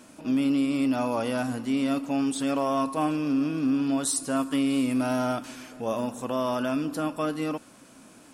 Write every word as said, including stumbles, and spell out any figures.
المؤمنين ويهديكم صراطا مستقيما وأخرى لم تقدروا